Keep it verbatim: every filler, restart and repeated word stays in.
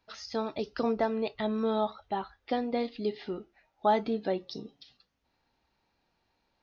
Personne est condamné à mort par Gandalf le Fou, roi des Vikings.